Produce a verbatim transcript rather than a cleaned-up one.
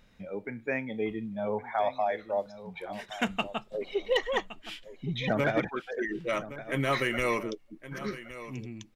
an open thing, and they didn't know how high frogs can jump. Like, jump out. And now they know that. And now they know. Mm-hmm.